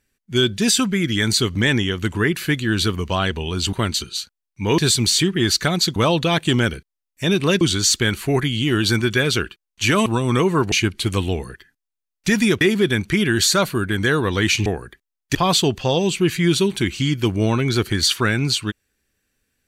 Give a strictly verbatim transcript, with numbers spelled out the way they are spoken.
The disobedience of many of the great figures of the Bible is consequences. Most has some serious consequences well documented, and it led Moses spent forty years in the desert. Jonah thrown over worship to the Lord. Did the David and Peter suffered in their relationship with the Lord? Did Apostle Paul's refusal to heed the warnings of his friends